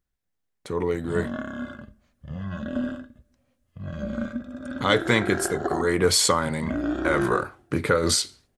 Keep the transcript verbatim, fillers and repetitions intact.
Totally agree. I think it's the greatest signing ever because